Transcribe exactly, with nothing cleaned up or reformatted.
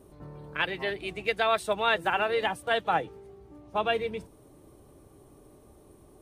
আর এদিকে যাওয়ার সময় যারা রাস্তায় পাই সবাই